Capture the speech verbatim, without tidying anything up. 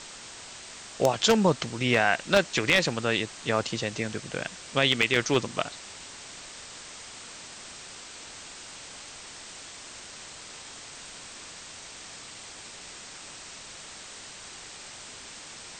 哇，这么独立啊！那酒店什么的也也要提前订，对不对？万一没地儿住怎么办？